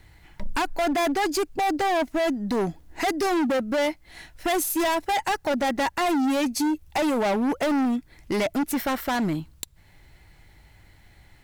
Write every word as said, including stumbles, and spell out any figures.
Akɔdadɔdzikpɔdɔwɔƒe do hedo ŋugbe be ƒe sia ƒe akɔdada ayi edzi eye wòawu enu le ŋutifafa me.